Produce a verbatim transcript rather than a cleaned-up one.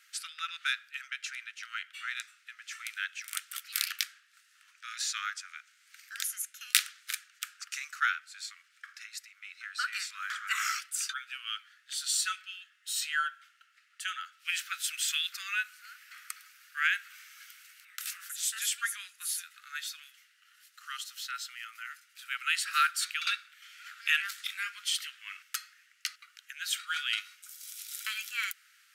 Just a little bit in between the joint, right in, in between that joint. Okay. On both sides of it. And this is king? It's king crabs. There's some tasty meat here. See okay. Slice with it. We're going to do a, just a simple seared tuna. We just put some salt on it, mm-hmm. right? Just, just sprinkle a nice little crust of sesame on there. So we have a nice hot skillet. And you know, we'll just do one. And this really... And again...